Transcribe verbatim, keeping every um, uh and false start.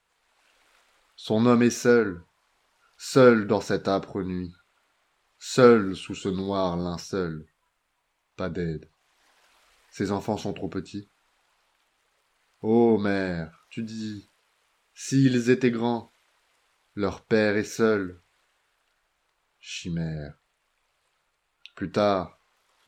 Son homme est seul, seul dans cette âpre nuit, seul sous ce noir linceul, pas d'aide. Ses enfants sont trop petits. Ô mère, tu dis, s'ils étaient grands, leur père est seul. Chimère. Plus tard,